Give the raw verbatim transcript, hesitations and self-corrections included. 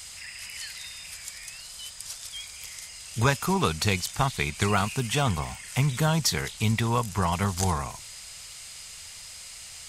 Gwekulo takes Puffy throughout the jungle and guides her into a broader world.